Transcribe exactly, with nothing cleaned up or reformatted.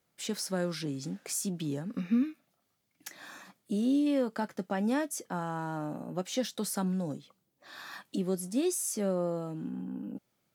вообще в свою жизнь, к себе, угу. и как-то понять а, вообще, что со мной. И вот здесь